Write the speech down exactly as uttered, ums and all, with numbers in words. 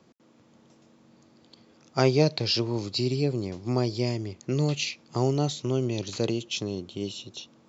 а я то живу в деревне в майами ночь а у нас номер заречная десять